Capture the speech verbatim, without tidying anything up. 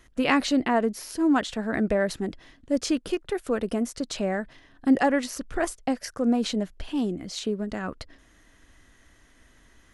The action added so much to her embarrassment that she kicked her foot against a chair and uttered a suppressed exclamation of pain as she went out.